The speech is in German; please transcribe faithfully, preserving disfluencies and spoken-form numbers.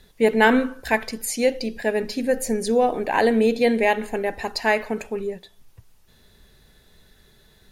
Vietnam praktiziert die präventive Zensur und alle Medien werden von der Partei kontrolliert.